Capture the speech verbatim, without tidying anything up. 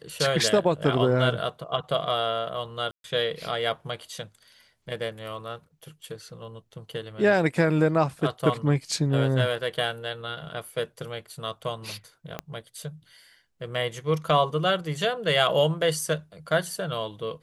Şöyle Çıkışta e, batırdı onlar yani. ato, ato, a- onlar şey a, yapmak için ne deniyor ona? Türkçesini unuttum kelimenin. Yani kendilerini affettirmek Atonement. için Evet yani. evet, kendilerini affettirmek için, atonement yapmak için. E, mecbur kaldılar diyeceğim de, ya on beş se- kaç sene oldu?